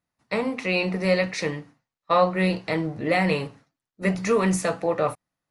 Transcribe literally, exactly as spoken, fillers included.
Entry into the election, Haugry and Blaney withdrew in support of it.